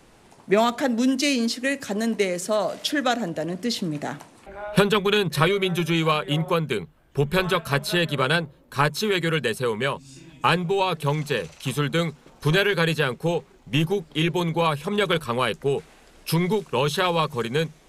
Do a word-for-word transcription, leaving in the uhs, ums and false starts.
명확한 문제인식을 갖는 데에서 출발한다는 뜻입니다. 현 정부는 자유민주주의와 인권 등 보편적 가치에 기반한 가치 외교를 내세우며 안보와 경제, 기술 등 분야를 가리지 않고 미국, 일본과 협력을 강화했고 중국, 러시아와 거리는